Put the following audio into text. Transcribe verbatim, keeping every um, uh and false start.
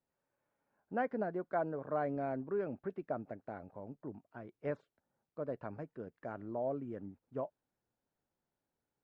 ในขณะเดียวกันรายงานเรื่องพฤติกรรมต่างๆของกลุ่ม ไอ เอส ก็ได้ทำให้เกิดการล้อเลียนเยาะ